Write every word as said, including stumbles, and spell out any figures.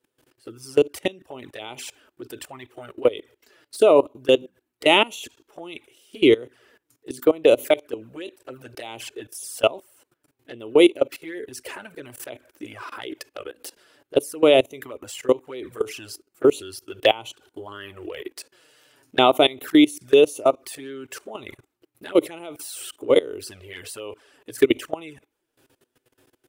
So this is a ten point dash with the twenty point weight. So the dash point here is going to affect the width of the dash itself, and the weight up here is kind of going to affect the height of it. That's the way I think about the stroke weight versus, versus the dashed line weight. Now if I increase this up to twenty, now we kind of have squares in here. So it's going to be twenty